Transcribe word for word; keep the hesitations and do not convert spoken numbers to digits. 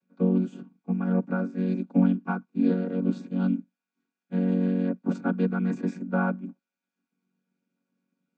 todos, com o maior prazer e com empatia, Luciano, é, por saber da necessidade